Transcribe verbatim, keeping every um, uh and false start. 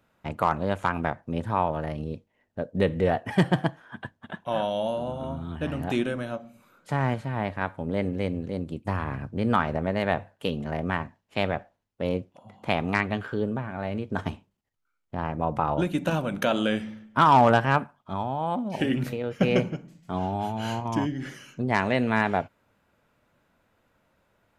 สมัยก่อนก็จะฟังแบบเมทัลอะไรอย่างนี้แบบเดือดเดือด อ๋อ อ๋อเล่นดนตใช่แล้วรีด้วยไหมครับใช่ใช่ครับผมเล่นเล่นเล่นกีตาร์ครับนิดหน่อยแต่ไม่ได้แบบเก่งอะไรมากแค่แบบไปแถมงานกลางคืนบ้างอะไรนิดหน่อยใช่เบาเล่นกีตาร์เหมือนกันเลยๆเอาแล้วครับอ๋อโอจริง เคโอเคอ๋อ จริงคุณอยากเล่นมาแบบ